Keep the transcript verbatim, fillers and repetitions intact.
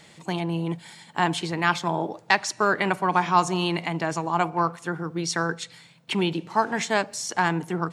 planning. Um, she's a national expert in affordable housing and does a lot of work through her research, community partnerships, um, through her